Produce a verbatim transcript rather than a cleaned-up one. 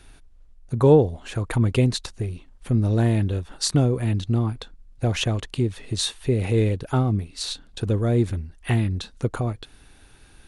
The Gaul shall come against thee from the land of snow and night. Thou shalt give his fair-haired armies to the raven and the kite.